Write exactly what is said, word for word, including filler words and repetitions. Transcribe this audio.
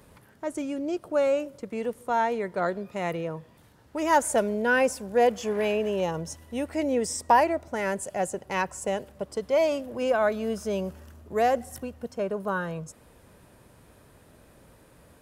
as a unique way to beautify your garden patio. We have some nice red geraniums. You can use spider plants as an accent, but today we are using red sweet potato vines.